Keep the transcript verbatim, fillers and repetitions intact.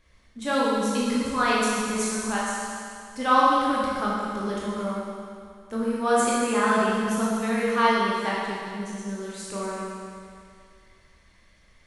Jones, in compliance with this request, did all he could to comfort the little girl, though he was in reality himself very highly affected by Missus Miller's story.